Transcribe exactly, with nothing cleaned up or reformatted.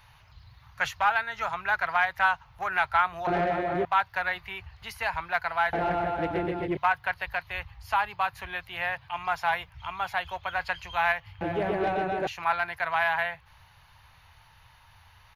कशपाला ने जो हमला करवाया था वो नाकाम हुआ, ये बात कर रही थी जिससे हमला करवाया था। लेकिन ये बात करते करते सारी बात सुन लेती है अम्मा साई। अम्मा साई को पता चल चुका है कि ये हमला कशपाला ने करवाया है।